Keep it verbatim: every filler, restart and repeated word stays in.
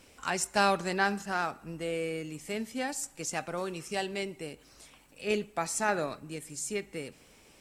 a esta ordenanza de licencias que se aprobó inicialmente el pasado diecisiete